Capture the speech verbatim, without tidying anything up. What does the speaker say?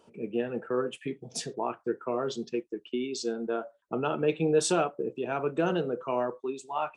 Again, encourage people to lock their cars and take their keys. And uh, I'm not making this up. If you have a gun in the car, please lock